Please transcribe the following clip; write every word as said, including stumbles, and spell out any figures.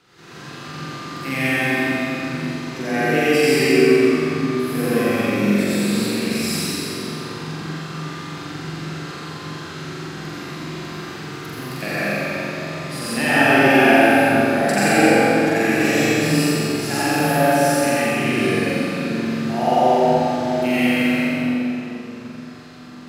And drag it to filling the interstitial space. Okay. So now we have our title, animations, sound effects, and music all in